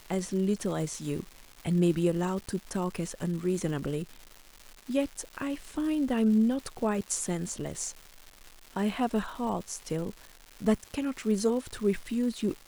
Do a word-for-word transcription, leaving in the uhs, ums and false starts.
as little as you, and may be allowed to talk as unreasonably. Yet I find I'm not quite senseless. I have a heart still that cannot resolve to refuse you